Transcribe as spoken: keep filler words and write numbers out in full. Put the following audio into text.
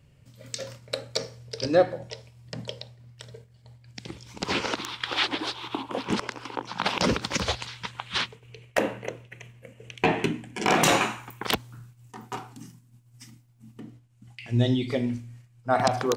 the nipple. And then you can not have to